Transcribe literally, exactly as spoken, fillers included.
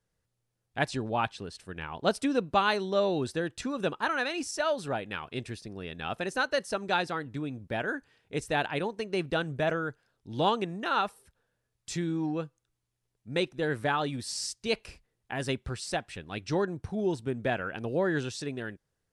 That's your watch list for now. Let's do the buy lows. There are two of them. I don't have any sells right now, interestingly enough. And it's not that some guys aren't doing better. It's that I don't think they've done better long enough to make their value stick as a perception. Like Jordan Poole's been better, and the Warriors are sitting there and